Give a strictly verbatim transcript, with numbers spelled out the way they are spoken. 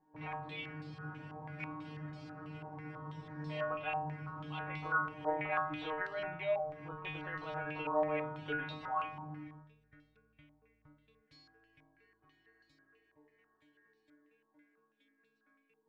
I think we're yeah, so we're ready to go. Let's get the turbo headed to the runway and go do some flying.